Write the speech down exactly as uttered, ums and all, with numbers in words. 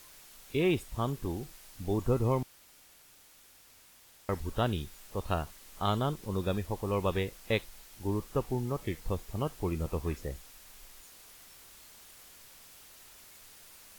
এই স্থানটো বৌদ্ধ ধৰ্মৰ ভূটানী তথা আন আন অনুগামীসকলৰ বাবে এক গুৰুত্বপূৰ্ণ তীৰ্থস্থানত পৰিণত হৈছে।